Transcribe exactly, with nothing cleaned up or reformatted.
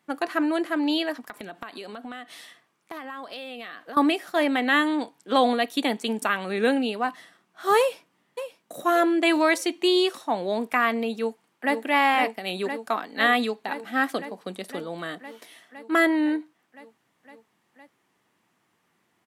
แล้วก็ทำนู่นทำนี่แล้วกับศิลปะเยอะมากๆแต่เราเองอ่ะเราไม่เคยมานั่งลงและคิดอย่างจริงจังเลยเรื่องนี้ว่าเฮ้ยความ diversity ของวงการในยุคแรกๆในยุคก่อนหน้ายุคแบบห้าสิบ หกสิบ เจ็ดสิบลงมามัน